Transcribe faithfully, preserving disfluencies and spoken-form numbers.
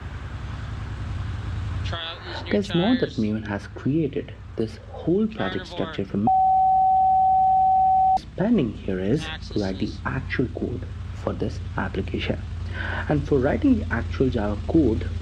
There's more that Muon has created. This whole project structure from spending here is to write the actual code for this application. And for writing the actual Java code,